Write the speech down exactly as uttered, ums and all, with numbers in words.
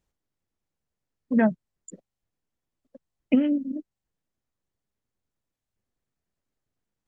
Não. Hum,